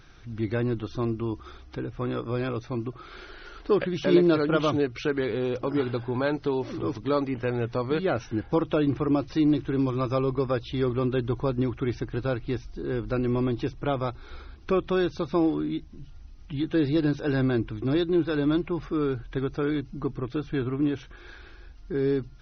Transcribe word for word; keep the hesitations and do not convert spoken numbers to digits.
bieganie do sądu, telefonowanie od sądu. To oczywiście inna sprawa. Przebieg, obieg dokumentów, no, wgląd internetowy. Jasne. Portal informacyjny, który można zalogować i oglądać dokładnie, u której sekretarki jest w danym momencie sprawa. To, to, jest, to, są, to jest jeden z elementów. No, jednym z elementów tego całego procesu jest również